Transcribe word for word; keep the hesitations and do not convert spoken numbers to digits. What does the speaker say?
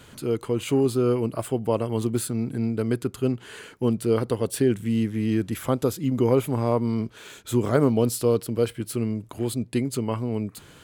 Äh, Kolchose und Afro war da immer so ein bisschen in der Mitte drin und äh, hat auch erzählt, wie, wie die Fantas ihm geholfen haben, so Reimemonster zum Beispiel zu einem großen Ding zu machen und